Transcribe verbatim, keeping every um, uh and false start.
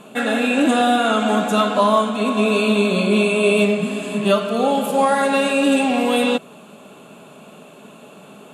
عليها متقابلين يطوف عليهم